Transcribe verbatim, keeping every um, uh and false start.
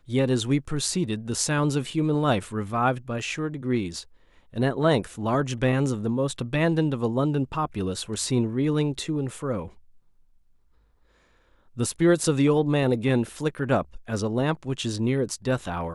Yet as we proceeded, the sounds of human life revived by sure degrees, and at length large bands of the most abandoned of a London populace were seen reeling to and fro. The spirits of the old man again flickered up, as a lamp which is near its death hour